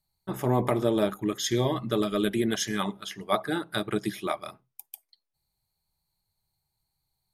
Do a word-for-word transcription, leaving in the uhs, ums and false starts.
Forma part de la col·lecció de la Galeria Nacional Eslovaca a Bratislava.